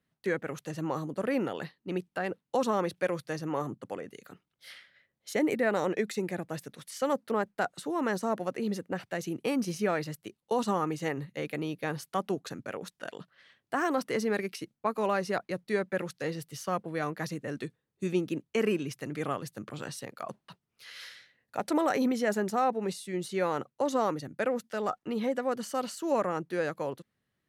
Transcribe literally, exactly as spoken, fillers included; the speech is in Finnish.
työperusteisen maahanmuuton rinnalle, nimittäin osaamisperusteisen maahanmuuttopolitiikan. Sen ideana on yksinkertaistetusti sanottuna, että Suomeen saapuvat ihmiset nähtäisiin ensisijaisesti osaamisen eikä niinkään statuksen perusteella. Tähän asti esimerkiksi pakolaisia ja työperusteisesti saapuvia on käsitelty hyvinkin erillisten virallisten prosessien kautta. Katsomalla ihmisiä sen saapumissyyn sijaan osaamisen perusteella, niin heitä voitaisiin saada suoraan työ- ja koulutus.